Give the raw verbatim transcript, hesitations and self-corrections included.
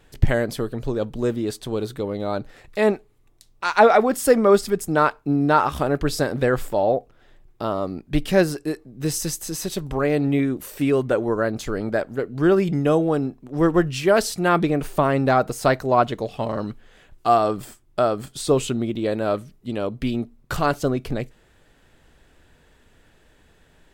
parents who are completely oblivious to what is going on. And I, I would say most of it's not not one hundred percent their fault. Um, because it, this is such a brand new field that we're entering that really no one, we're, we're just now beginning to find out the psychological harm of, of social media and of, you know, being constantly connected.